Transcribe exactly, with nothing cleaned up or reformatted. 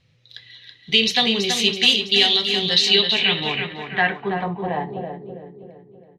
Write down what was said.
Dins del municipi hi ha la Fundació Per Ramon, d'art contemporani.